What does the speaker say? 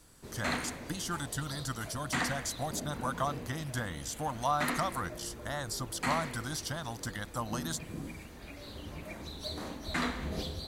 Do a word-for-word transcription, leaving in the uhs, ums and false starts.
Be sure to tune into the Georgia Tech Sports Network on game days for live coverage, and subscribe to this channel to get the latest.